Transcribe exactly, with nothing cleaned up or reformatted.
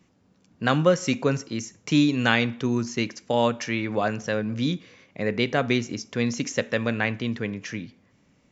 number sequence is T nine two six four three one seven V and the database is twenty six September nineteen twenty three